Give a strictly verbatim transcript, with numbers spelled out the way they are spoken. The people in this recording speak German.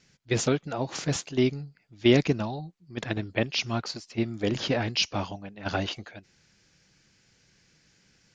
Wir sollten auch festlegen, wer genau mit einem Benchmark-System welche Einsparungen erreichen können.